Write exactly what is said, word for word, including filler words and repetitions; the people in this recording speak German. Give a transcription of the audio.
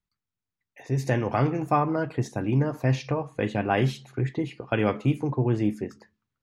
Es ist ein orangefarbener, kristalliner Feststoff, welcher leicht flüchtig, radioaktiv und korrosiv ist.